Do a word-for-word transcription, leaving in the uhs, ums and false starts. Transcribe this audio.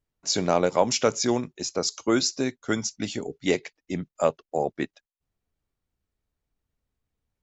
Die Internationale Raumstation ist das größte künstliche Objekt im Erdorbit.